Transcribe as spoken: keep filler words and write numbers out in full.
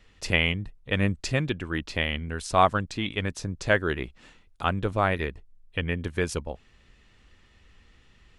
retained and intended to retain their sovereignty in its integrity, undivided and indivisible.